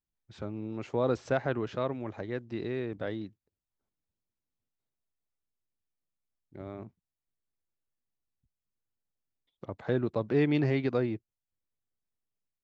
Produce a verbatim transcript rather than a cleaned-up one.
عشان مشوار الساحل وشرم والحاجات دي ايه بعيد. اه. طب حلو، طب ايه مين هيجي طيب؟